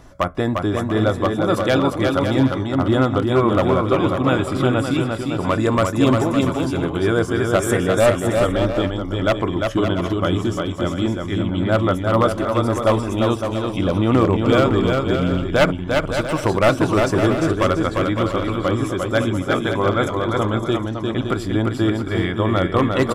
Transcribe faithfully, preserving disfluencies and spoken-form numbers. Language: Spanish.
patentes, patentes de las vacunas, que algo que también, también habían advertido los laboratorios, que una decisión así tomaría más tiempo, tiempo se debería de hacer es acelerar justamente la producción en los países y también eliminar las trabas que tienen Estados Unidos y la Unión Europea de, de limitar pues, estos sobrantes o excedentes para transferirlos a otros países. Está limitado. Recordar que justamente el presidente eh, Donald Trump, ex